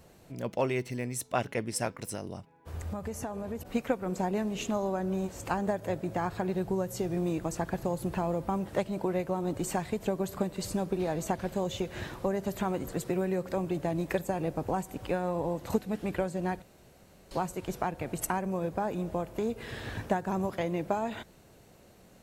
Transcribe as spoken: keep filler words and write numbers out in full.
პოლიეთილენის პარკების აკრძალვა. მოგესალმებით. ფიქრობ, რომ ძალიან მნიშვნელოვანი სტანდარტები და ახალი რეგულაციები მიიღო საქართველოს მთავრობამ ტექნიკური რეგლამენტის სახით, როგორც თქვენთვის ცნობილი არის, საქართველოში ორი ათას თვრამეტი წლის პირველი ოქტომბრიდან იკრძალება პლასტიკ თხუთმეტ მიკროზე პლასტიკის პარკების წარმოება, იმპორტი და გამოყენება.